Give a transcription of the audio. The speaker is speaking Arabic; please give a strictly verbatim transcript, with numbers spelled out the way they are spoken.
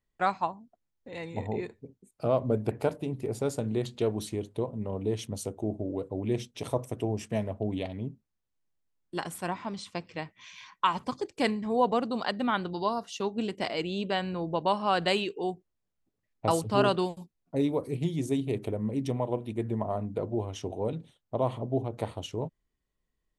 صراحة ما هو يعني. اه ما تذكرتي انت اساسا ليش جابوا سيرته، انه ليش مسكوه هو او ليش خطفته اشمعنى هو يعني؟ لا الصراحة مش فاكرة. أعتقد كان هو برضو مقدم عند باباها في شغل تقريبا، وباباها ضايقه أو هسه هو، طرده. ايوه هي زي هيك، لما اجى مره بده يقدم عند ابوها شغل، راح ابوها كحشه